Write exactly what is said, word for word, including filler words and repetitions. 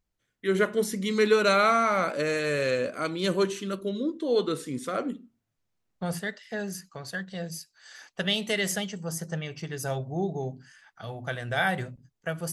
eu já consegui melhorar é, a minha rotina como um todo, assim, sabe? Com certeza, com certeza. Também é interessante você também utilizar o Google, ah, o calendário, para você